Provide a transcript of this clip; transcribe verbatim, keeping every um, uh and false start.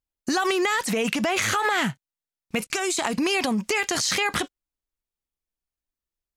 Laminaatweken bij Gamma. Met keuze uit meer dan dertig scherp